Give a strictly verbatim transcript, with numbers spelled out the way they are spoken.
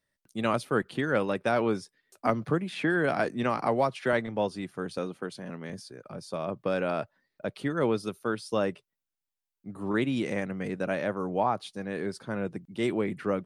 You know, as for Akira, like that was, I'm pretty sure, I you know, I watched Dragon Ball Z first. That was the first anime I saw. But uh, Akira was the first like gritty anime that I ever watched. And it was kind of the gateway drug